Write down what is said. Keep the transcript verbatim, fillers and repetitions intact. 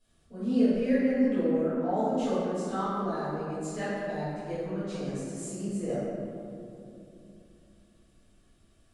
When he appeared in the door, all the children stopped laughing and stepped back to give him a chance to seize Zip.